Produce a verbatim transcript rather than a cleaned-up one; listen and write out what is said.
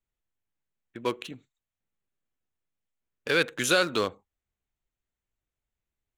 Bir bakayım. Evet, güzeldi o.